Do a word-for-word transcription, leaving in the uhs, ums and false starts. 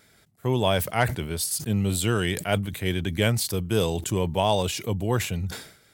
Pro-life activists in Missouri advocated against a bill to abolish abortion